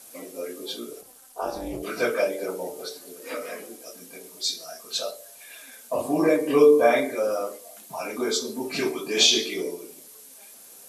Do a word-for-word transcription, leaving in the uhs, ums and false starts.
गरेको छु। आज यो पृथक कार्यक्रममा उपस्थित हुनु अत्यन्तै खुसी लागेको छ। फुड एन्ड क्लोथ ब्याङ्क भनेको यसको मुख्य उद्देश्य के हो?